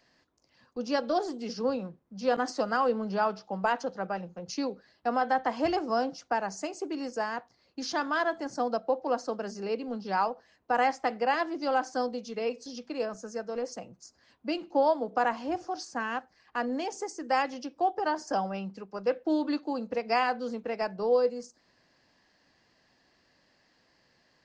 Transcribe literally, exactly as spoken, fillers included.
O dia doze de junho, Dia Nacional e Mundial de Combate ao Trabalho Infantil, é uma data relevante para sensibilizar e chamar a atenção da população brasileira e mundial para esta grave violação de direitos de crianças e adolescentes, bem como para reforçar a necessidade de cooperação entre o poder público, empregados, empregadores,